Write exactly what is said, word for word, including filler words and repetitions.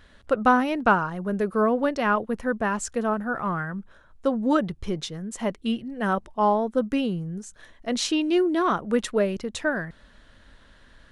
But by and by, when the girl went out with her basket on her arm, the wood pigeons had eaten up all the beans, and she knew not which way to turn.